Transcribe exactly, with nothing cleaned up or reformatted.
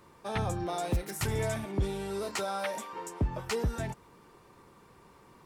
I'm I can see a new light. I feel like